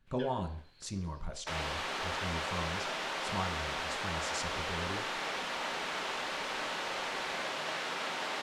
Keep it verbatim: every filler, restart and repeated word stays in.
Go on, Signor Pastrana, continued Franz, smiling at his friend's susceptibility.